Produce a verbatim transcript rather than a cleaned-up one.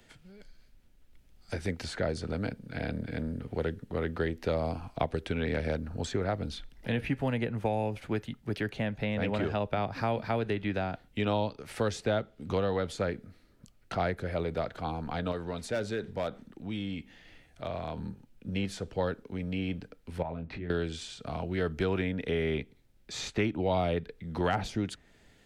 I think the sky's the limit, and, and what a what a great uh, opportunity I had. We'll see what happens. And if people want to get involved with with your campaign, Thank they want you. to help out, how how would they do that? You know, first step, go to our website, kai kahele dot com. I know everyone says it, but we um, need support. We need volunteers. Uh, we are building a statewide grassroots